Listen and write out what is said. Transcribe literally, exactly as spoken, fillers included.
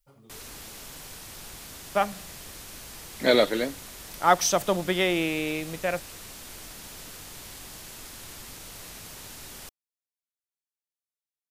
Έλα, φίλε. Άκουσες αυτό που πήγε η μητέρα.